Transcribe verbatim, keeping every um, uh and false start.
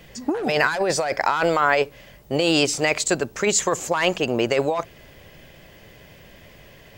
Ooh. I mean, I was like on my knees next to the priests were flanking me. They walked.